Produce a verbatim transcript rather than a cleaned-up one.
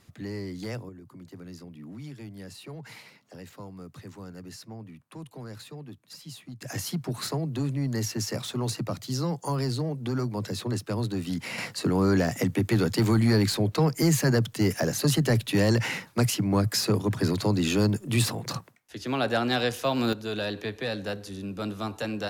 Hier, le comité valaisan du oui réuni à Sion. La réforme prévoit un abaissement du taux de conversion de six virgule huit à six pour cent, devenu nécessaire selon ses partisans en raison de l'augmentation de l'espérance de vie. Selon eux, la L P P doit évoluer avec son temps et s'adapter à la société actuelle. Maxime Moix, représentant des jeunes du centre. Effectivement, la dernière réforme de la L P P, elle date d'une bonne vingtaine d'années.